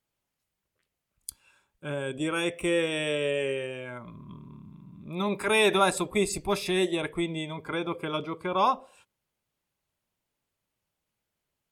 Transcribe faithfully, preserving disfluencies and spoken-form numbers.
Eh, direi che non credo, adesso qui si può scegliere, quindi non credo che la giocherò.